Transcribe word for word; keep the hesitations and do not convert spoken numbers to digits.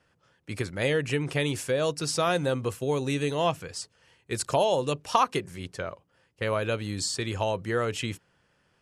because Mayor Jim Kenney failed to sign them before leaving office. It's called a pocket veto. K Y W's City Hall bureau chief